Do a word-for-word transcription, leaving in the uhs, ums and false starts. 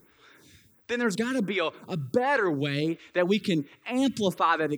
then there's got to be a, a better way that we can amplify that